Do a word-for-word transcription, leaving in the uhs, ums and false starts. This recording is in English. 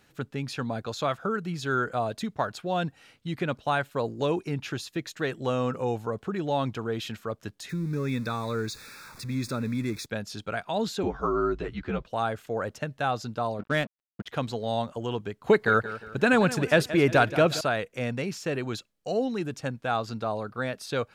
For things here, Michael. So I've heard these are uh, two parts. One, you can apply for a low-interest fixed-rate loan over a pretty long duration for up to two million dollars to be used on immediate expenses. But I also heard that you can apply for a ten thousand dollars grant, which comes along a little bit quicker. But then I went to the S B A dot gov site, and they said it was only the ten thousand dollars grant. So